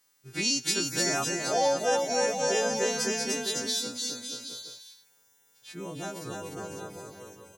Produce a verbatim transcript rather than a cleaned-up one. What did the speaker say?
Be to them all that have been in existence. Sure, not for a little.